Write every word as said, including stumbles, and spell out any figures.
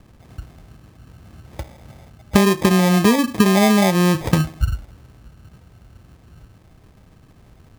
Порекомендуйте номер рейса.